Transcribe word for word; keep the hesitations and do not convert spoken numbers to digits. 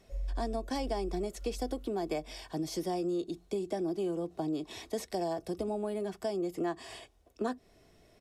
あの海外に種付けした時まであの取材に行っていたので、ヨーロッパに。ですからとても思い入れが深いんですが、ま